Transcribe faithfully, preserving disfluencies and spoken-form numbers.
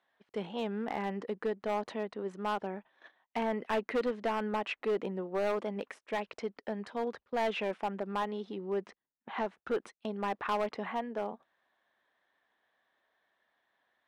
to him and a good daughter to his mother, and I could have done much good in the world and extracted untold pleasure from the money he would have put in my power to handle.